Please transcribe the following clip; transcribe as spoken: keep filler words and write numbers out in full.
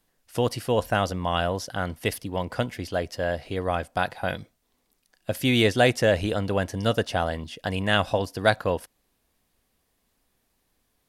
forty-four thousand miles and fifty-one countries later, he arrived back home. A few years later, he underwent another challenge, and he now holds the record